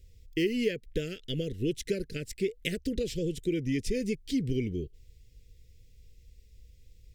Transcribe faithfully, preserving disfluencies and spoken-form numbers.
এই অ্যাপটা আমার রোজকার কাজকে এতটা সহজ করে দিয়েছে যে কি বলবো।